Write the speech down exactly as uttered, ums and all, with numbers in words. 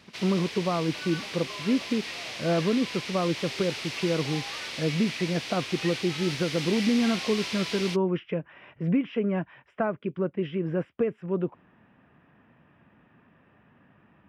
Ми готували ці пропозиції, вони стосувалися в першу чергу збільшення ставки платежів за забруднення навколишнього середовища, збільшення ставки платежів за спецводоканал.